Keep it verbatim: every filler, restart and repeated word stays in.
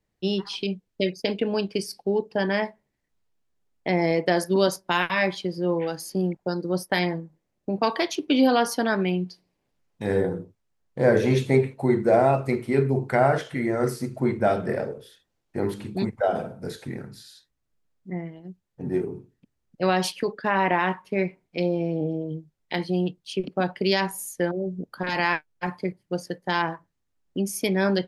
It, teve sempre muita escuta, né? É, das duas partes, ou assim, quando você está com qualquer tipo de relacionamento. É, é, a gente tem que cuidar, tem que educar as crianças e cuidar delas. Temos que Hum, cuidar das crianças, é. entendeu? Eu acho que o caráter, é, a gente, tipo, a criação, o caráter que você está ensinando